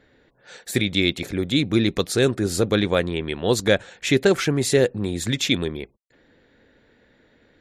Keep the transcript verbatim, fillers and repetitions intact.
Среди этих людей были пациенты с заболеваниями мозга, считавшимися неизлечимыми.